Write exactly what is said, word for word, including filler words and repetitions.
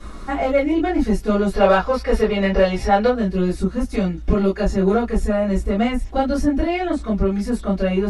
El edil manifestó los trabajos que se vienen realizando dentro de su gestión, por lo que aseguró que será en este mes cuando se entreguen los compromisos contraídos